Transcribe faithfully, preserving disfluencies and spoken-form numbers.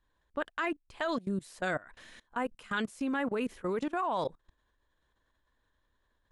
But I tell you, sir, I can't see my way through it at all.